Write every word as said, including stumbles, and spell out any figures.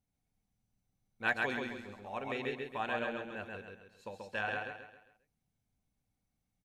Maxwell uses an automated finite element method to solve static